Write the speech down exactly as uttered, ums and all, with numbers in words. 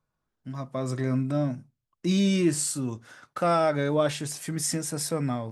Um rapaz grandão. Isso! Cara, eu acho esse filme sensacional.